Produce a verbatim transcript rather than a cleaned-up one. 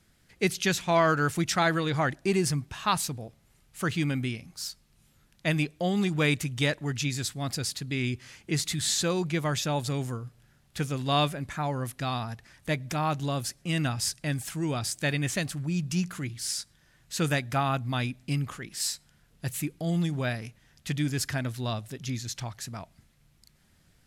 it's just hard, or if we try really hard. It is impossible for human beings. And the only way to get where Jesus wants us to be is to so give ourselves over to the love and power of God, that God loves in us and through us, that in a sense we decrease so that God might increase. That's the only way to do this kind of love that Jesus talks about.